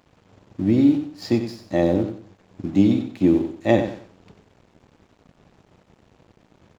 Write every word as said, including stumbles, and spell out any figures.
V six L D Q F.